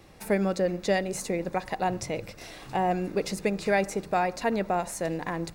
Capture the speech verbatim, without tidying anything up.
Afro-Modern Journeys Through the Black Atlantic, um, which has been curated by Tanya Barson and